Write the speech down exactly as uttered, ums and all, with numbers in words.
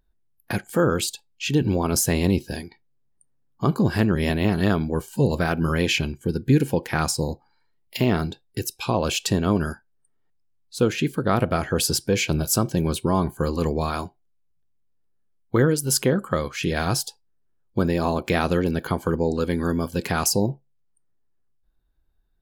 At first, she didn't want to say anything. Uncle Henry and Aunt Em were full of admiration for the beautiful castle and its polished tin owner, so she forgot about her suspicion that something was wrong for a little while. "Where is the Scarecrow?" she asked, when they all gathered in the comfortable living room of the castle.